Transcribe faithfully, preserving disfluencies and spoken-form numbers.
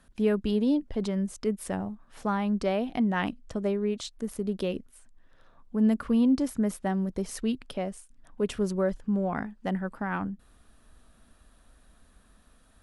The obedient pigeons did so, flying day and night till they reached the city gates, when the queen dismissed them with a sweet kiss, which was worth more than her crown.